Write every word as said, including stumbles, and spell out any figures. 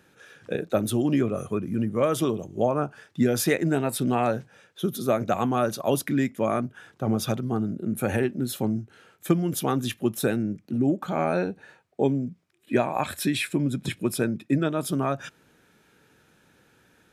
äh, dann Sony oder heute Universal oder Warner, die ja sehr international sozusagen damals ausgelegt waren. Damals hatte man ein, ein Verhältnis von fünfundzwanzig Prozent lokal und ja, achtzig, fünfundsiebzig Prozent international.